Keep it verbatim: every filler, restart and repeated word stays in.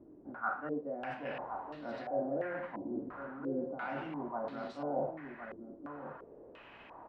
หากได้แจ๊สเนี่ยอาจจะเป็นเรื่องของมือซ้ายที่อยู่ใบกระโต้